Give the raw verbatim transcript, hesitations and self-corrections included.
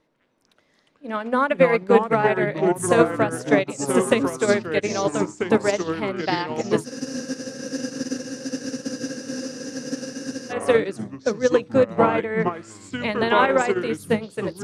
You know, I'm not a very no, good rider, and it's so rider. frustrating. It's, it's so the same story of getting all the, the, the red pen back. And this is a really good rider, and then I write these things, and it's